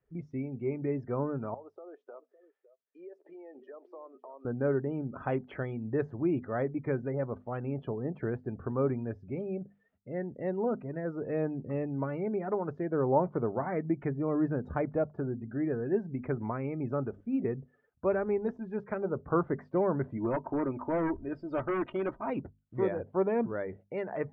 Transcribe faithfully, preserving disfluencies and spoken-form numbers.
be seeing game days going and all this other stuff. E S P N jumps on, on the Notre Dame hype train this week, right? Because they have a financial interest in promoting this game. And and look, and as and and Miami, I don't want to say they're along for the ride because the only reason it's hyped up to the degree that it is because Miami's undefeated. But I mean, this is just kind of the perfect storm, if you will, quote unquote. This is a hurricane of hype for yeah, the, for them, right? And if